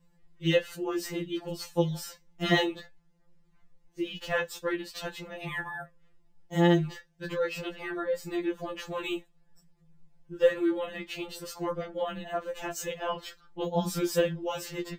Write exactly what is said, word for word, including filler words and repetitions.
if was hit equals false, and the cat sprite is touching the hammer, and the direction of the hammer is negative one twenty, then we want to change the score by one and have the cat say ouch. We'll also say was hit